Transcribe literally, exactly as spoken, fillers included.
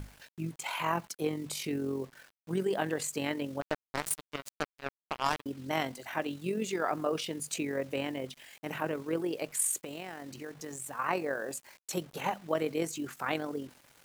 you tapped into really understanding what the messages from your body meant and how to use your emotions to your advantage and how to really expand your desires to get what it is you finally